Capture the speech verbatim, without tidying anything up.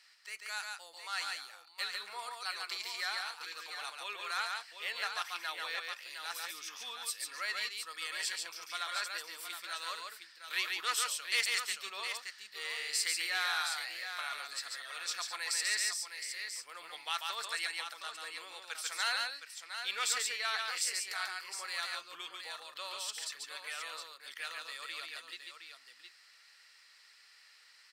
Teca o Maya. El rumor, la noticia, ocurrido como la pólvora, en la página web Lacius Hoods en Reddit, proviene, según sus palabras, de un filtrador riguroso. Este título eh, sería, para los desarrolladores japoneses, eh, pues bueno, un bombazo, estarían contratando un nuevo personal, y no sería ese tan rumoreado Bloodborne dos, que según el creador, el creador de Ori and the Blind